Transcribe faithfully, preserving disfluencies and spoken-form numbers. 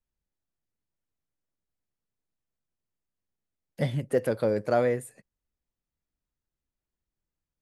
Te tocó otra vez.